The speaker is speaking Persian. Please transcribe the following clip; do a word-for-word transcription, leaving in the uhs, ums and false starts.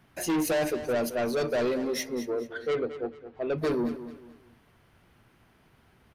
تیم صرف پر از غذا برای موش می‌برد. خیلی خوب، حالا بگو.